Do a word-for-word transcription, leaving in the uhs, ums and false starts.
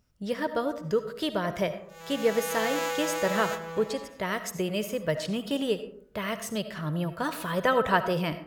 यह बहुत दुख की बात है कि व्यवसायी किस तरह उचित टैक्स देने से बचने के लिए टैक्स में खामियों का फायदा उठाते हैं।